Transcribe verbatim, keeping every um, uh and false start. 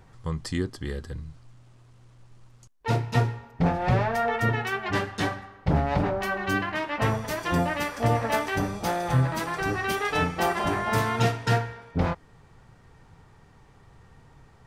montiert werden.